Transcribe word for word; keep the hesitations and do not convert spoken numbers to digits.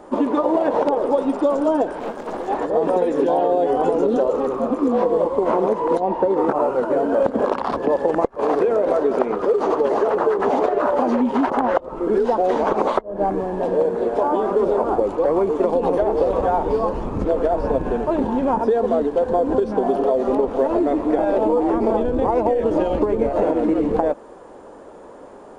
You've got left, that's what you've got left. I'm taking Charlie. I'm on the shot. I'm taking Zero magazine. They're waiting for the whole gas. No gas left in it. See, I'm mag my pistol doesn't hold enough for enough gas. I hold a spring.